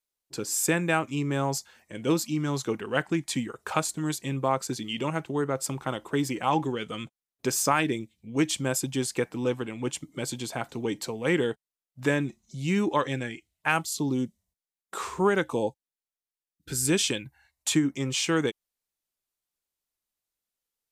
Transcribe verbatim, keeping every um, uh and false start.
to send out emails, and those emails go directly to your customers' inboxes, and you don't have to worry about some kind of crazy algorithm deciding which messages get delivered and which messages have to wait till later, then you are in an absolute critical position to ensure that